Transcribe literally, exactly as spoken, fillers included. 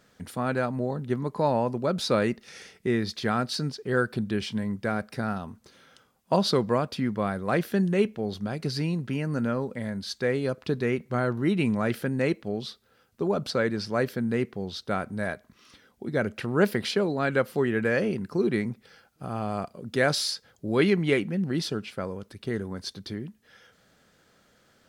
And find out more and give them a call. The website is johnsons air conditioning dot com. Also brought to you by Life in Naples magazine. Be in the know and stay up to date by reading Life in Naples. The website is life in naples dot net. We got a terrific show lined up for you today, including uh, guests William Yeatman, research fellow at the Cato Institute.